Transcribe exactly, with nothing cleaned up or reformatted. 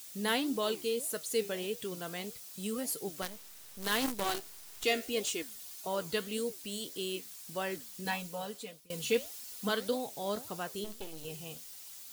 Nine ball के सबसे बड़े tournament US open, nine ball championship और W P a world nine ball championship मर्दों और खवातीन के लिए हैं।